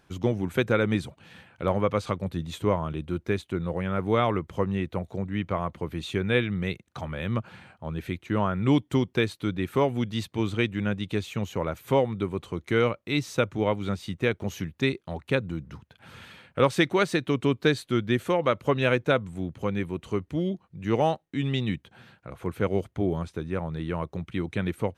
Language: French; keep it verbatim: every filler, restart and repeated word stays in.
Second, vous le faites à la maison. Alors, on ne va pas se raconter d'histoire, hein. Les deux tests n'ont rien à voir. Le premier étant conduit par un professionnel, mais quand même, en effectuant un auto-test d'effort, vous disposerez d'une indication sur la forme de votre cœur et ça pourra vous inciter à consulter en cas de doute. Alors, c'est quoi cet autotest d'effort ? Bah, première étape, vous prenez votre pouls durant une minute. Alors, il faut le faire au repos, hein, c'est-à-dire en n'ayant accompli aucun effort